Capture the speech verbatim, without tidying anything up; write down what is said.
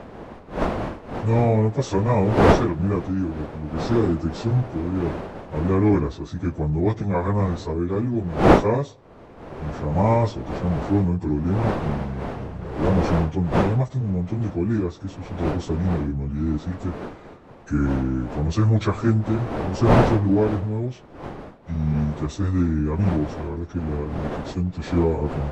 No, no pasa nada, un placer. Mira, te digo, lo que sea de detección podría hablar horas, así que cuando vos tengas ganas de saber algo, me dejás, me llamás o te llamo yo, no hay problema. Y hablamos un montón. Además tengo un montón de colegas, que eso es otra cosa linda que me olvidé de decirte, que conoces mucha gente, conoces muchos lugares nuevos y te haces de amigos. La verdad es que la detección te lleva a